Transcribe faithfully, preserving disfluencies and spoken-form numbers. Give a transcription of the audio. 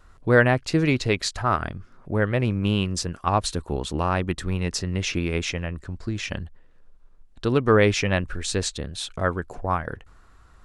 Where an activity takes time, where many means and obstacles lie between its initiation and completion, deliberation and persistence are required.